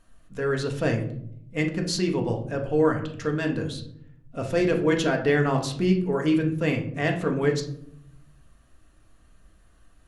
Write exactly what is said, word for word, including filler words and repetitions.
There is a fate, inconceivable, abhorrent, tremendous, a fate of which I dare not speak or even think, and from which